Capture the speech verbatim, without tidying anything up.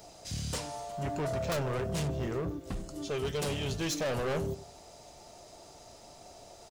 You put the camera in here. So we're gonna use this camera.